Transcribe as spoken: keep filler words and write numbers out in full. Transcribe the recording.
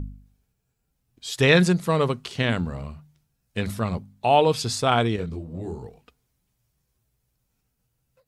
stands in front of a camera in front of all of society and the world